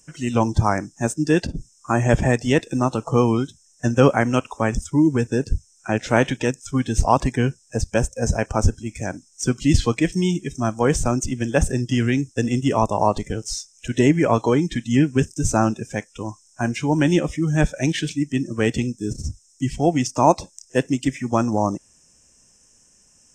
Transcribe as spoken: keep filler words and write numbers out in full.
long time, hasn't it? I have had yet another cold, and though I'm not quite through with it, I'll try to get through this article as best as I possibly can. So please forgive me if my voice sounds even less endearing than in the other articles. Today we are going to deal with the sound effector. I'm sure many of you have anxiously been awaiting this. Before we start, let me give you one warning.